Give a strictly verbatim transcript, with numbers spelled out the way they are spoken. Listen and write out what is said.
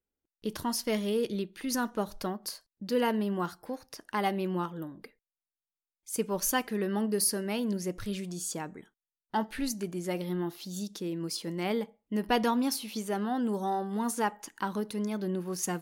et transférer les plus importantes de la mémoire courte à la mémoire longue. C'est pour ça que le manque de sommeil nous est préjudiciable. En plus des désagréments physiques et émotionnels, ne pas dormir suffisamment nous rend moins aptes à retenir de nouveaux savoirs.